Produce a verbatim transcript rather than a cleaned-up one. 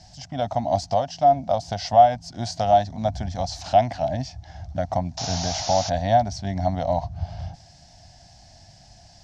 Die Spieler kommen aus Deutschland, aus der Schweiz, Österreich und natürlich aus Frankreich. Da kommt äh, der Sport her, deswegen haben wir auch